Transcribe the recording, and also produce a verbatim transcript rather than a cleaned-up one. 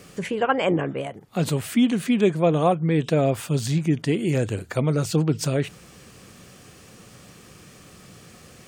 viel daran ändern werden. Also viele, viele Quadratmeter versiegelte Erde. Kann man das so bezeichnen?